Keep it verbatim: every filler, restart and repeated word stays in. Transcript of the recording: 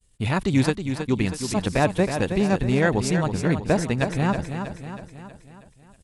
You have to use it, you'll be in such a bad fix that being up in the air will seem like the very best thing that can happen.